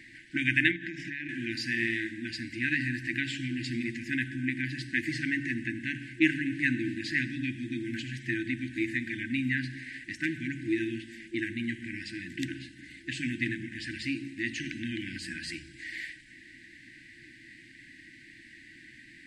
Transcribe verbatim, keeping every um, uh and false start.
Lo que tenemos que hacer las, eh, las entidades, y en este caso las administraciones públicas, es precisamente intentar ir rompiendo, aunque sea poco a poco, con esos estereotipos que dicen que las niñas están para los cuidados y los niños para las aventuras. Eso no tiene por qué ser así, de hecho no va a ser así.